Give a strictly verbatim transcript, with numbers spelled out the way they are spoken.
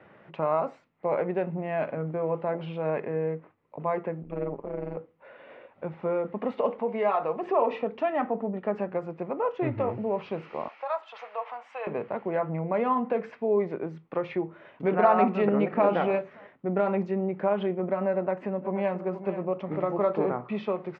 czas, bo ewidentnie było tak, że Obajtek był w, po prostu odpowiadał, wysyłał oświadczenia po publikacjach Gazety Wyborczej mhm. i to było wszystko. Teraz przeszedł do ofensywy, tak? Ujawnił majątek swój, prosił wybranych no, dziennikarzy, wybranych dziennikarzy i wybrane redakcje, no pomijając Gazetę Wyborczą, która akurat pisze o tych